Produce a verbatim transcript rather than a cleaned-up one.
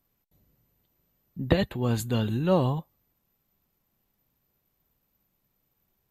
That was the law.